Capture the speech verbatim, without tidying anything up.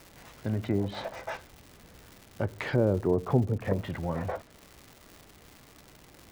and it is a curved or a complicated one.